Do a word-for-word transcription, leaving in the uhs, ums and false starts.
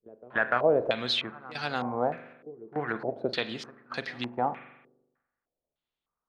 La parole est à Monsieur Pierre-Alain Mouet pour le groupe socialiste, républicain